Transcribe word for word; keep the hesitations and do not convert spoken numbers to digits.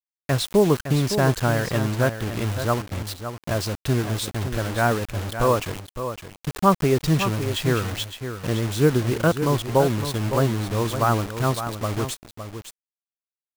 As full of keen satire and invective in his eloquence, as of tenderness and panegyric in his poetry, he caught the attention of his hearers, and exerted the utmost boldness in blaming those violent counsels by which